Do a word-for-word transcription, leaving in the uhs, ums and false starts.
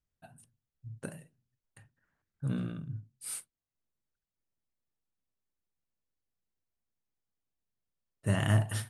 Tại ừm, dạ